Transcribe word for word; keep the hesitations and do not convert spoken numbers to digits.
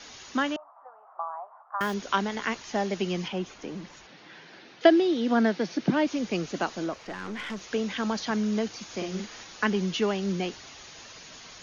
My name is Louise Mai, and I'm an actor living in Hastings. For me, one of the surprising things about the lockdown has been how much I'm noticing and enjoying nature.